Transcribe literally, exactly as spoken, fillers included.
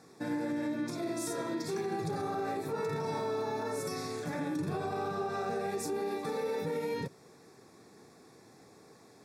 And his Son to die for us, and rise with living